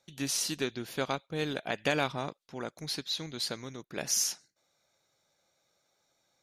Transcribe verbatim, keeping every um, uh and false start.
Il décide de faire appel à Dallara pour la conception de sa monoplace.